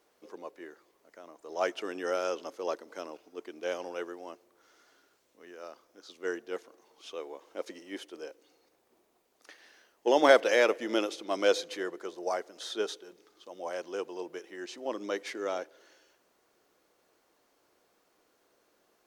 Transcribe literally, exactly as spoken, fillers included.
from up here. I kind of, the lights are in your eyes, and I feel like I'm kind of looking down on everyone. We, uh, this is very different, so I uh, have to get used to that. Well, I'm going to have to add a few minutes to my message here because the wife insisted, so I'm going to ad-lib a little bit here. She wanted to make sure I